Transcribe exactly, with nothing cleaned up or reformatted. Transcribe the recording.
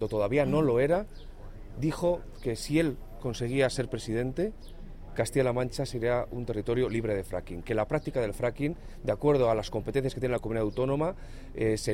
todavía no lo era, dijo que si él conseguía ser presidente, Castilla-La Mancha sería un territorio libre de fracking, que la práctica del fracking, de acuerdo a las competencias que tiene la comunidad autónoma, eh, sería